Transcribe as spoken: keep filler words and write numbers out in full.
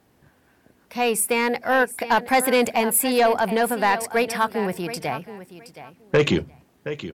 Okay, Stan Erck, uh, President and C E O of Novavax, great talking with you today. Thank you. Thank you.